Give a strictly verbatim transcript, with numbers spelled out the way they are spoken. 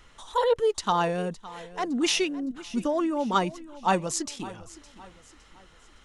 horribly tired, and wishing with all your might I wasn't here.